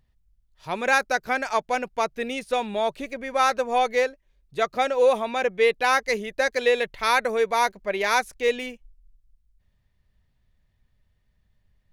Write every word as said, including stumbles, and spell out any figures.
हमरा तखन अपन पत्नीसँ मौखिक विवाद भऽ गेल जखन ओ हमर बेटाक हितक लेल ठाढ़ होयबाक प्रयास केलीह।